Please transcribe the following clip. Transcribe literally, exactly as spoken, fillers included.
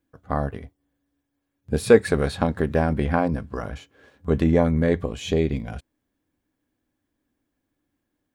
our party. The six of us hunkered down behind the brush, with the young maples shading us.